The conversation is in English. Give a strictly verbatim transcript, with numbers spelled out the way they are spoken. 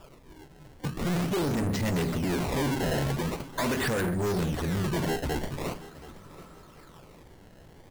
It is intended to be a football with arbitrary rulings and movable.